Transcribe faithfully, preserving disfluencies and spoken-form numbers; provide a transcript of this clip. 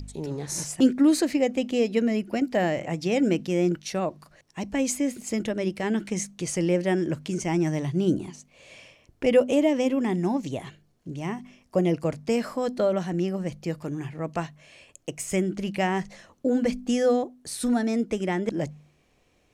y niñas. Incluso fíjate que yo me di cuenta, ayer me quedé en shock. Hay países centroamericanos que, que celebran los quince años de las niñas, pero era ver una novia, ¿ya? Con el cortejo, todos los amigos vestidos con unas ropas excéntricas, un vestido sumamente grande. La